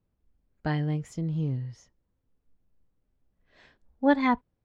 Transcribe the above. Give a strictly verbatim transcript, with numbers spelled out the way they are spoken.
by Langston Hughes. What happened?